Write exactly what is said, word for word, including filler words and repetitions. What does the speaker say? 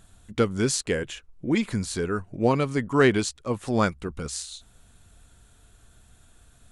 Of this sketch, we consider one of the greatest of philanthropists.